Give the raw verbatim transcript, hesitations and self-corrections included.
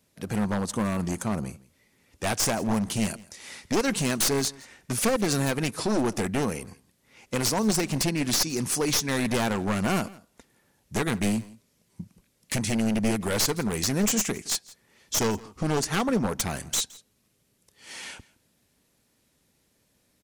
depending upon what's going on in the economy. That's that one camp. The other camp says the Fed doesn't have any clue what they're doing. And as long as they continue to see inflationary data run up, they're going to be continuing to be aggressive and raising interest rates. So who knows how many more times?